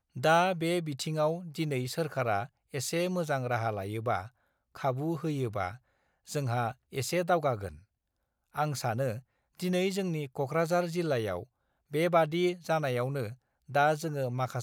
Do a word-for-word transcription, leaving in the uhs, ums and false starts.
दा बे बिथिङाव दिनै सोरखारा एसे मोजां राहा लायोबा, खाबु होयोबा जोंहा एसे दावगागोन। आं सानो दिनै जोंनि क'क्राझार जिल्लायाव बेबादि जानायावनो दा जोङो माखासे